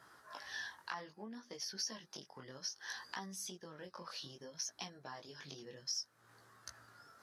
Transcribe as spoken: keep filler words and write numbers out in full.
Algunos de sus artículos han sido recogidos en varios libros.